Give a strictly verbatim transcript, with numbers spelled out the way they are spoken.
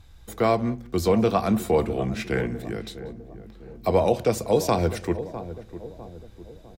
Aufgaben besondere Anforderungen stellen wird. Aber auch das außerhalb Stuttgart